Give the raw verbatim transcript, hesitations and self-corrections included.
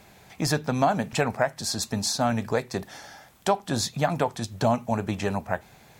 is at the moment general practice has been so neglected. Doctors, young doctors don't want to be general practitioners.